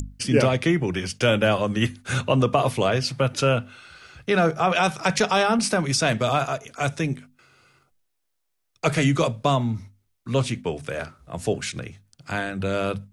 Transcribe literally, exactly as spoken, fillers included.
the entire yeah. keyboard is turned out on the on the butterflies. But uh, you know, I, I I understand what you're saying, but I I, I think okay, you've got a bum Logic board there, unfortunately, and uh,